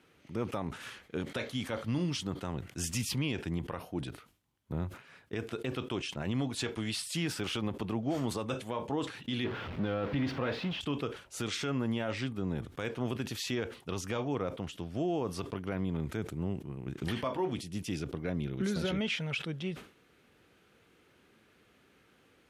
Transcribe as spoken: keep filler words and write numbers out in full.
Да, там, такие, как нужно, там, с детьми это не проходит. Да? Это, это точно. Они могут себя повести совершенно по-другому, задать вопрос или э, переспросить что-то совершенно неожиданное. Поэтому вот эти все разговоры о том, что вот запрограммировано это, ну, вы попробуйте детей запрограммировать. Плюс сначала. Замечено, что дети